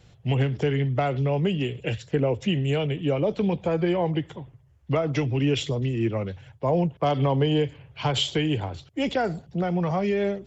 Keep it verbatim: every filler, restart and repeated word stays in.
مهمترین برنامه اختلافی میان ایالات متحده آمریکا و جمهوری اسلامی ایرانه و اون برنامه هسته‌ای هست. یکی از نمونه‌های